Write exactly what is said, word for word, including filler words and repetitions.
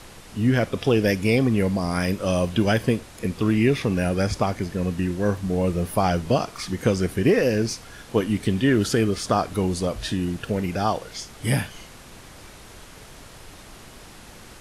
you have to play that game in your mind of, do I think in three years from now that stock is going to be worth more than five bucks? Because if it is, what you can do, say the stock goes up to twenty dollars. Yeah.